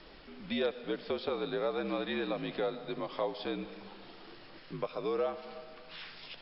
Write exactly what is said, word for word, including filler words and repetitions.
Díaz Berzosa, delegada en Madrid de la Amical de Mauthausen, embajadora.